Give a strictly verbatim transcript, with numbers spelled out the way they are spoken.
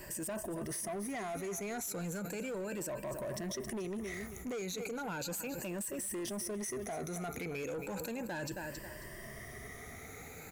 Esses acordos são viáveis em ações anteriores ao pacote anticrime, desde que não haja sentença e sejam solicitados na primeira oportunidade.